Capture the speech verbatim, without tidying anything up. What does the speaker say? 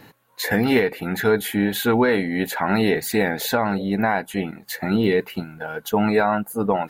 成野停车区是位于长野县上伊那郡成野町的中央自动